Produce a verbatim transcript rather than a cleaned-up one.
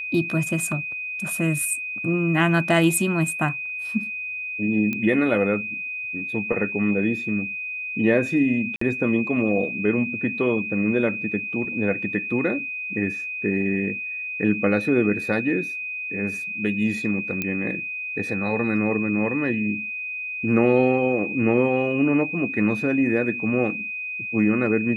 y pues eso. Entonces, mm, anotadísimo está. Y viene, la verdad, súper recomendadísimo. Y ya si quieres también como ver un poquito también de la arquitectura, de la arquitectura, este, el Palacio de Versalles es bellísimo también, eh. Es enorme, enorme, enorme y no, no, uno no como que no se da la idea de cómo pudieron haber